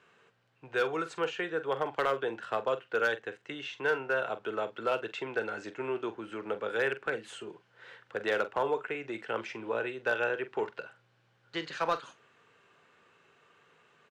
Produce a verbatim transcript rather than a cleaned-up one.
د ولسمشرۍ د دوهم پړاو د انتخاباتو د رای تفتیش نن د عبدالله عبدالله د ټیم د ناظرینو د حضور نه بغیر پیل سو. په دې اړه پام وکړئ د اکرام شینواري دغه ریپورټ ته. د انتخاباتو